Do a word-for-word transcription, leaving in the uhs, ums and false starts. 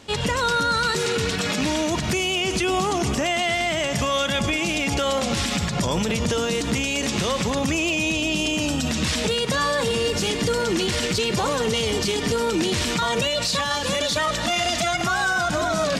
মুক্তিযুদ্ধে গর্বিত অমৃত এ তীর্থভূমি, হৃদয়ে যে তুমি, জীবনে যে তুমি, অনেক সাধের স্বপ্নের জন্মভূমি।